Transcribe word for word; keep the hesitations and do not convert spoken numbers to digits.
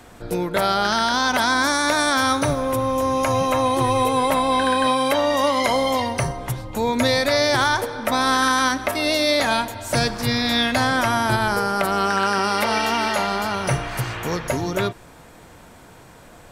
उड़ाराओ ओ मेरे आ बाके आ सजना ओ दूर